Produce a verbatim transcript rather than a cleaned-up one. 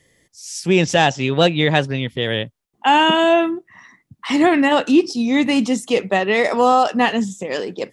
Sweet and Sassy, what year has been your favorite? Um, I don't know. Each year they just get better. Well, not necessarily get